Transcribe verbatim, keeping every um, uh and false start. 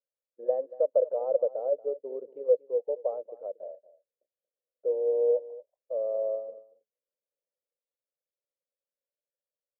Lens का प्रकार बता जो दूर की वस्तुओं को पास दिखाता है। तो